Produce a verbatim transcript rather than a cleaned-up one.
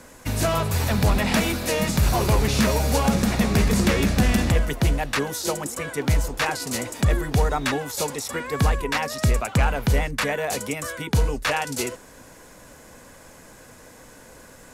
And wanna hate this, I'll always show up and make a statement. Everything I do so instinctive and so passionate. Every word I move so descriptive like an adjective. I got a vendetta against people who patented